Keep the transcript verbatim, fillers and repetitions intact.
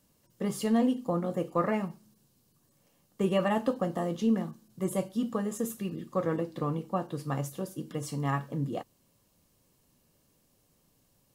Presiona el icono de correo. Te llevará a tu cuenta de Gmail. Desde aquí puedes escribir correo electrónico a tus maestros y presionar enviar.